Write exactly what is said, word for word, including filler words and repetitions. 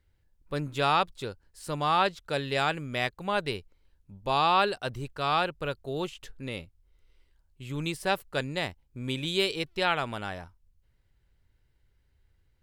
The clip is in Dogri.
पंजाब च समाज कल्याण मैह्‌कमा दे बाल अधिकार प्रकोश्ठ ने यूनिसेफ कन्नै मिलियै एह् ध्याड़ा मनाया।